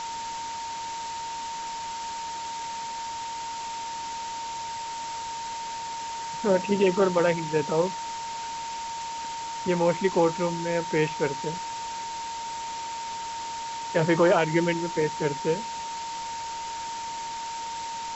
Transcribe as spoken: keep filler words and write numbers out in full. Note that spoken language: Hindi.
हाँ ठीक है, एक और बड़ा हिंट देता हूँ। ये मोस्टली कोर्ट रूम में पेश करते हैं या फिर कोई आर्ग्यूमेंट में पेश करते हैं।